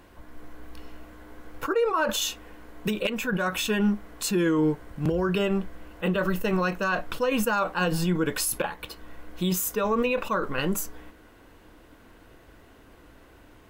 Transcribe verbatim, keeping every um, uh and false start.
pretty much the introduction to Morgan and everything like that plays out as you would expect. He's still in the apartment.